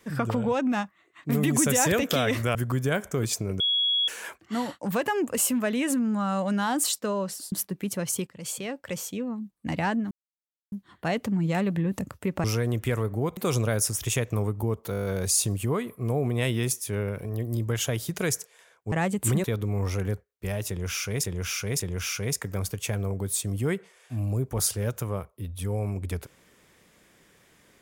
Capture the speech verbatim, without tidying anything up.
как да. угодно, в ну, бигудях не совсем такие. Так, да, в бигудях точно, да. Ну, в этом символизм у нас, что вступить во всей красе, красиво, нарядно. Поэтому я люблю так преподавать. Уже не первый год. Мне тоже нравится встречать Новый год э, с семьей, но у меня есть э, небольшая хитрость. Радиться. Мне, я думаю, уже лет пять или шесть, или шесть, или шесть, когда мы встречаем Новый год с семьей, мы после этого идем где-то